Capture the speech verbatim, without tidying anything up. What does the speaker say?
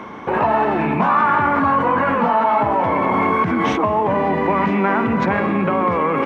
Oh, my mother-in-law, so open and tender.